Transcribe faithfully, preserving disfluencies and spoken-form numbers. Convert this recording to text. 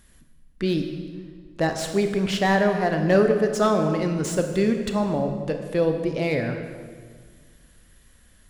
B. That sweeping shadow had a note of its own in the subdued tumult that filled the air.